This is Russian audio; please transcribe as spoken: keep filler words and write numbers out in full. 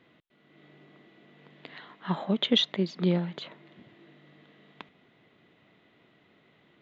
а хочешь ты сделать